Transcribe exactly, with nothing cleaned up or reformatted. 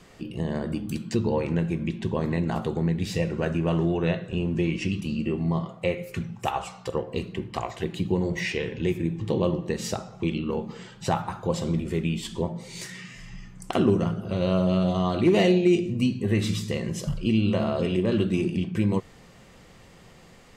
eh, di Bitcoin, che Bitcoin è nato come riserva di valore e invece Ethereum è tutt'altro, è tutt'altro, e chi conosce le criptovalute sa, quello, sa a cosa mi riferisco. Allora, eh, livelli di resistenza. Il, il livello di il primo